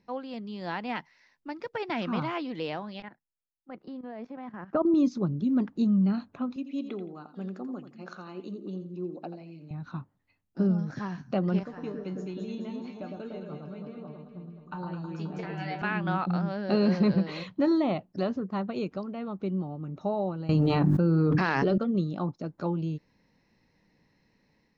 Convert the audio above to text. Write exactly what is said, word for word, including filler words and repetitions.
เกาหลีเหนือเนี่ยมันก็ไปไหนไม่ค่ะได้อยู่แล้วอย่างเงี้ยเหมือนอิงเลยใช่ไหมคะก็มีส่วนที่มันอิงนะเท่าที่พี่ดูอ่ะมันก็เหมือนคล้ายๆอิงอิงอยู่อะไรอย่างเงี้ยค่ะเออเออค่ะแต่โอเคมันก็ค่ะฟีลเป็นซีรีส์นั่นแหละกัก็เลยแบบไม่ได้แบบอะไรเยอะอะไรจริงจังอะไรมากเนาะเออเออเออเออนั่นแหละแล้วสุดท้ายพระเอกก็ได้มาเป็นหมอเหมือนพ่ออะไรเงี้ยเออแล้วค่ะก็หนีออกจากเกาหลี